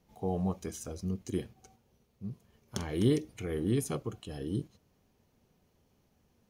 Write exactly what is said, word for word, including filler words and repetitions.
cómo te estás nutriendo. Ahí revisa porque ahí